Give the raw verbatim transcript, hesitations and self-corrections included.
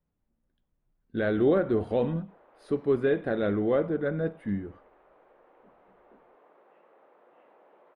La loi de Rome s'opposait à la loi de la nature.